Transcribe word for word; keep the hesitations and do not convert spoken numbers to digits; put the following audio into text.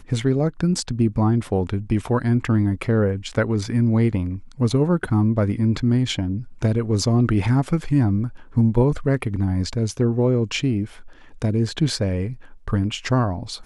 His reluctance to be blindfolded before entering a carriage that was in waiting was overcome by the intimation that it was on behalf of him whom both recognized as their royal chief, that is to say, Prince Charles.